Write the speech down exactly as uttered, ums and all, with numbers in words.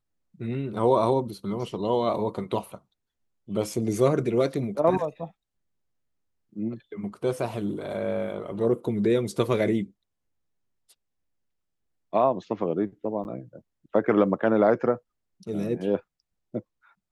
مم. هو هو بسم الله ما شاء الله، هو هو كان تحفة. بس اللي ظاهر دلوقتي اه مكتسح، صح. مم. مكتسح ال- آه، الأدوار الكوميدية، مصطفى غريب. اه مصطفى غريب طبعا، ايوه. فاكر لما كان العترة؟ يعني العتر. هي